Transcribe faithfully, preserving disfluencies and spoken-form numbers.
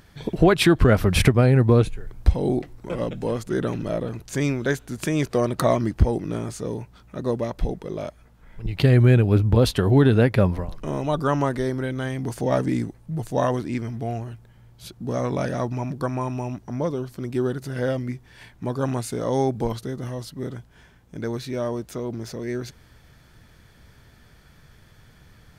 What's your preference, Tremaine or Buster? Pope, uh, Buster, it don't matter. Team, that's the team starting to call me Pope now, so I go by Pope a lot. When you came in, it was Buster. Where did that come from? Uh, my grandma gave me that name before I be, before I was even born. Well, like I, my grandma, my, my mother was finna get ready to have me. My grandma said, "Oh, Buster at the hospital," and that's what she always told me. So ever.